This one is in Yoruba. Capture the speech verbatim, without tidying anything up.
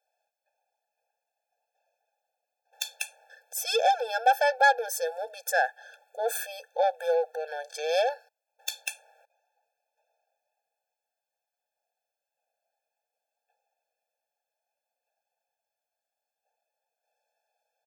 Tí ènìyàn bá fẹ́ gbádùn semovita, kó fi ọbẹ̀ ọ̀gbọ̀nà jẹ.